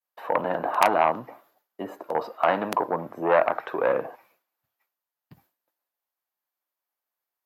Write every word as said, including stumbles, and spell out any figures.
von Herrn Hallam ist aus einem Grund sehr aktuell.